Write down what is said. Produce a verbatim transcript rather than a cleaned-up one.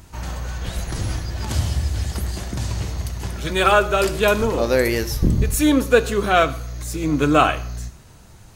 General D'Alviano. Oh, there he is. It seems that you have seen the light.